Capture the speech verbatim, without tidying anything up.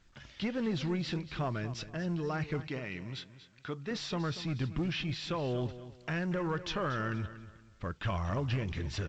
Given his recent comments and lack of games, could this summer see Debuchy sold and a return for Carl Jenkinson?